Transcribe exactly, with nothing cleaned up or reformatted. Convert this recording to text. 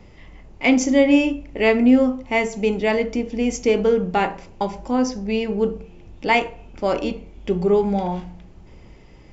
Ancillary revenue has been relatively stable but of course we would like for it to grow more